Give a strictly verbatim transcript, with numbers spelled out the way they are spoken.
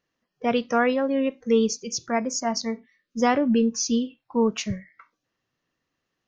territorially replaced its predecessor Zarubintsy culture.